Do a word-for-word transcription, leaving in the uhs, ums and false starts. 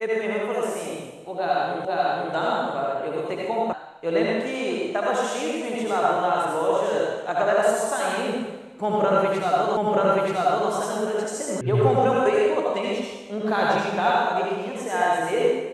Ele falou assim, pô, cara, não dá, não dá, cara, eu vou ter que comprar. Eu lembro que estava cheio de ventilador nas lojas, a galera só saindo, comprando ventilador, comprando ventilador, nós saímos durante a semana. Eu comprei um bem potente, um cadinho caro, paguei quinhentos reais nele,